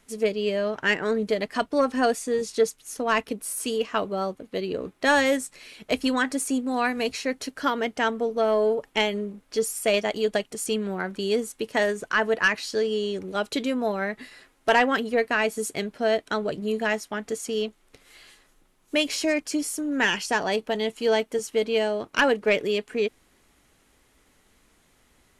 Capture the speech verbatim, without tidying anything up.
video. I only did a couple of houses just so I could see how well the video does. If you want to see more, make sure to comment down below and just say that you'd like to see more of these, because I would actually love to do more, but I want your guys' input on what you guys want to see. Make sure to smash that like button if you like this video. I would greatly appreciate